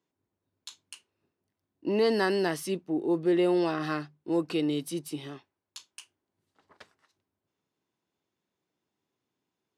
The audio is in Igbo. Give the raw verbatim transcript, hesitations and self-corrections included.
Nne na nna sipụ obere nwa ha nwoke n'etiti ha.